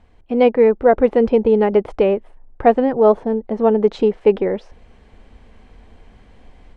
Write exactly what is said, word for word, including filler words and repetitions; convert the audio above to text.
In a group representing the United States, President Wilson is one of the chief figures.